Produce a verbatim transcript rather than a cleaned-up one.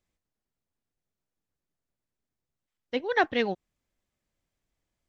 Tengo una pregunta.